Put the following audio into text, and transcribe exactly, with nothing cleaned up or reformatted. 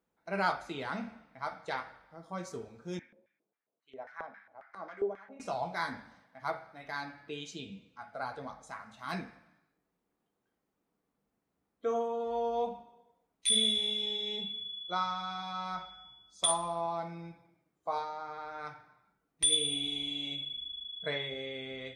ระดับเสียงนะครับจะค่อยๆสูงขึ้นทีละขั้นนะครับเอามาดูวาระที่สองกันนะครับในการตีฉิ่งอัตราจังหวะสามชั้นโดทีลาซอนฟามีเร